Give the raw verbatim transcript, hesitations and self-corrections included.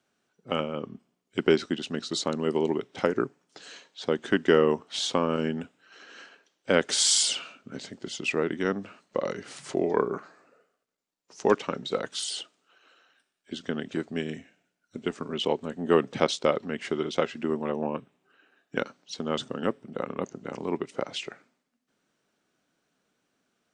um, it basically just makes the sine wave a little bit tighter. So I could go sine x, I think this is right again, by four, four times x is going to give me a different result. And I can go and test that and make sure that it's actually doing what I want. Yeah, so now it's going up and down and up and down a little bit faster.